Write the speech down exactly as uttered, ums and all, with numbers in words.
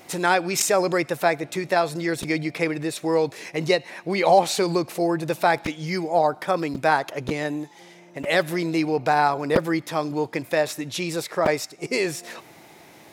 Tonight, we celebrate the fact that two thousand years ago you came into this world, and yet we also look forward to the fact that you are coming back again, and every knee will bow and every tongue will confess that Jesus Christ is